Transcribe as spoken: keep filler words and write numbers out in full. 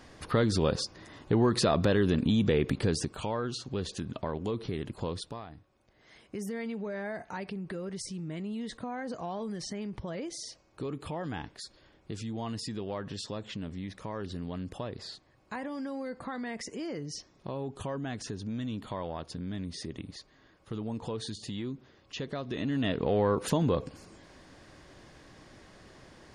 Craigslist. It works out better than eBay because the cars listed are located close by. Is there anywhere I can go to see many used cars all in the same place? Go to CarMax if you want to see the largest selection of used cars in one place. I don't know where CarMax is. Oh, CarMax has many car lots in many cities. For the one closest to you, check out the internet or phone book.